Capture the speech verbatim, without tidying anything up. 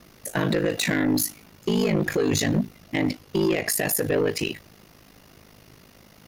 under the terms e-inclusion and e-accessibility.